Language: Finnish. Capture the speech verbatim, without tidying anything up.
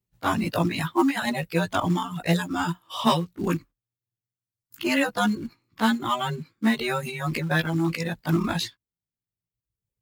niitä omia, omia energioita, omaa elämää haltuun. Kirjoitan tämän alan medioihin jonkin verran. Olen kirjoittanut myös